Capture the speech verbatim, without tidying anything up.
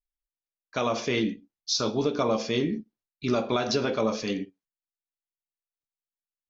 Calafell, Segur de Calafell i la Platja de Calafell.